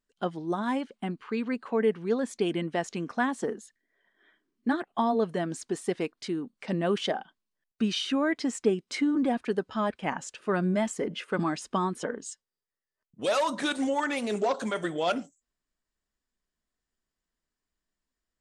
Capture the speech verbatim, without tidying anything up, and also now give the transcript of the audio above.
of live and pre-recorded real estate investing classes, not all of them specific to Kenosha. Be sure to stay tuned after the podcast for a message from our sponsors. Well, good morning and welcome, everyone.